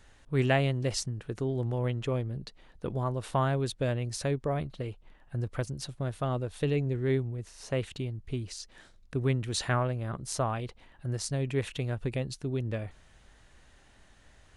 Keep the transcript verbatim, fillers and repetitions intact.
We lay and listened with all the more enjoyment that while the fire was burning so brightly, and the presence of my father filling the room with safety and peace, the wind was howling outside, and the snow drifting up against the window.